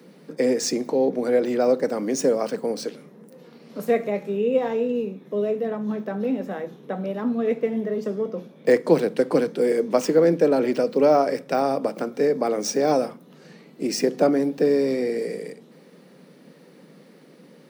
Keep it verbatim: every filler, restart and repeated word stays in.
eh, cinco mujeres legisladoras que también se va a reconocer. O sea que aquí hay poder de la mujer también, o sea, también las mujeres tienen derecho al voto. Es correcto, es correcto. Eh, básicamente la legislatura está bastante balanceada y ciertamente